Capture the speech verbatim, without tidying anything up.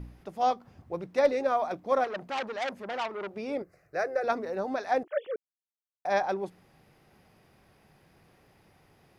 اتفاق، وبالتالي هنا الكره لم تعد الان في ملعب الاوروبيين، لان هم الان